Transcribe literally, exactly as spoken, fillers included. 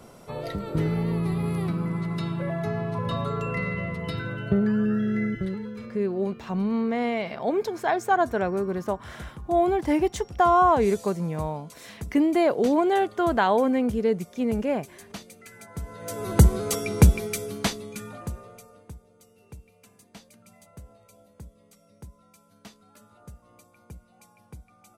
그 밤에 엄청 쌀쌀하더라고요. 그래서 어, 오늘 되게 춥다 이랬거든요. 근데 오늘 또 나오는 길에 느끼는 게